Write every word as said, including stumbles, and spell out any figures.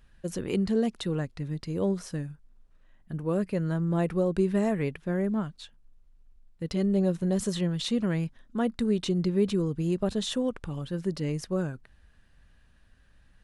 Because of intellectual activity also, and work in them might well be varied very much. The tending of the necessary machinery might to each individual be but a short part of the day's work.